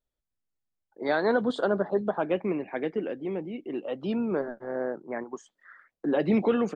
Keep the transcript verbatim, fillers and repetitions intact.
يعني انا بص، انا بحب حاجات من الحاجات القديمه دي. القديم آه، يعني بص، القديم كله في